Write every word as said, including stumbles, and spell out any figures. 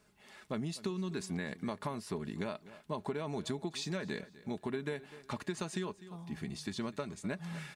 まあ、民主党のですね、まあ、菅総理が、まあ、これはもう上告しないで、もうこれで確定させようというふうにしてしまったんですね。